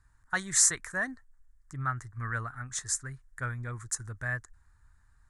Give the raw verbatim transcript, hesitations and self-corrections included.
"Are you sick then?" demanded Marilla anxiously, going over to the bed.